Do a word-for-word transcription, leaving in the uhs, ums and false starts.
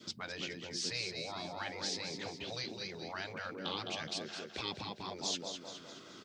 But as you can see, we're already seeing completely rendered objects pop up on the screen.